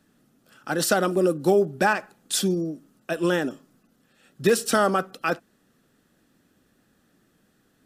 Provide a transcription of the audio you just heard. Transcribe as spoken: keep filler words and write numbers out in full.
I decided I'm going to go back to Atlanta. This time I, I